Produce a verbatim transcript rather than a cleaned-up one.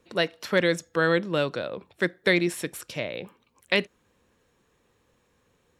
like Twitter's bird logo, for thirty-six K. It